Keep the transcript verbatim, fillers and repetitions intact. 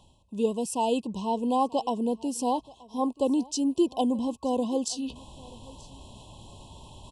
व्यावसायिक भावनाक अवनति सँ हम कनि चिंतित अनुभव क रहल छी।